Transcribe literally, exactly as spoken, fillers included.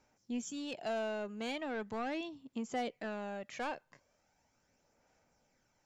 You see a man or a boy inside a truck?